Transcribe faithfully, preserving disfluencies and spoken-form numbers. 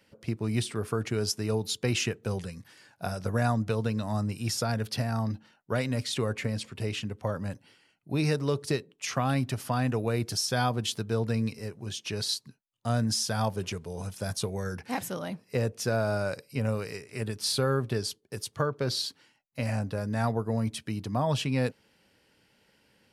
people used to refer to as the old spaceship building, uh, the round building on the east side of town, right next to our transportation department. We had looked at trying to find a way to salvage the building. It was just unsalvageable, if that's a word. Absolutely. It, uh, you know, it, it had served as its purpose, and uh, now we're going to be demolishing it.